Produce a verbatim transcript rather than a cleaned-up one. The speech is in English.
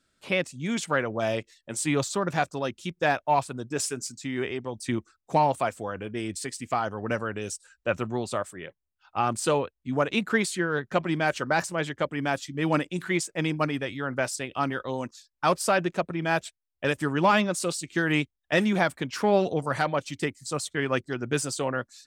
can't use right away. And so you'll sort of have to like keep that off in the distance until you're able to qualify for it at age sixty-five or whatever it is that the rules are for you. Um, so you want to increase your company match or maximize your company match. You may want to increase any money that you're investing on your own outside the company match. And if you're relying on Social Security and you have control over how much you take from Social Security, like you're the business owner,